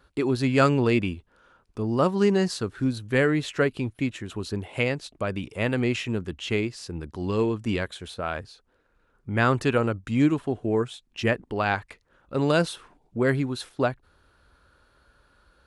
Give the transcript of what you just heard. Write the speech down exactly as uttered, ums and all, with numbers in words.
It was a young lady, the loveliness of whose very striking features was enhanced by the animation of the chase and the glow of the exercise. Mounted on a beautiful horse, jet black, unless where he was flecked